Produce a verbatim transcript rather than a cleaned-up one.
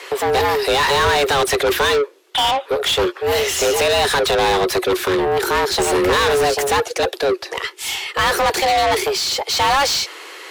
יאללה, היית רוצה כנפיים? כן. בבקשה. תמצאי לי אחד שלא היה רוצה כנפיים. אני יכולה עכשיו... זנב, זה קצת התלבטות. אנחנו מתחילים לנחש. שלוש.